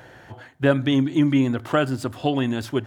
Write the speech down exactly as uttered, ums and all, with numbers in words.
them being, being in the presence of holiness would